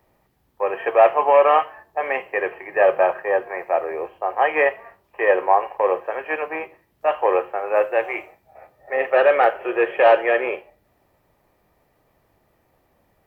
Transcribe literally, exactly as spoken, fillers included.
بارش برف و باران و مه گرفتگی در برخی از محورهای استانهای کرمان، خراسان جنوبی و خراسان رضوی. محور مسدود شهریانی